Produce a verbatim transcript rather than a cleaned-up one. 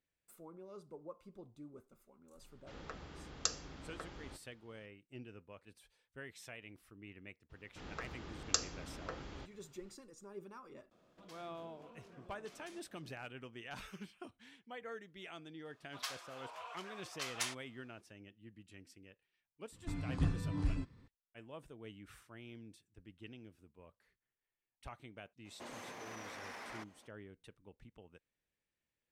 formulas, but what people do with the formulas for better or worse. So it's a great segue into the book. It's very exciting for me to make the prediction that I think this is going to be a bestseller. Did you just jinx it? It's not even out yet. Well, by the time this comes out, it'll be out. It might already be on the New York Times bestsellers. I'm going to say it anyway. You're not saying it. You'd be jinxing it. Let's just dive into something. I love the way you framed the beginning of the book, talking about these two stories of two stereotypical people that